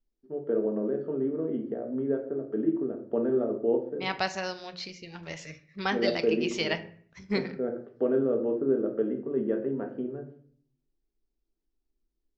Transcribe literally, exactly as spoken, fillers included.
pero bueno, lees un libro y ya miraste la película, pones las voces Me ha pasado muchísimas veces, más de de la la que película. quisiera. Exacto, pones las voces de la película y ya te imaginas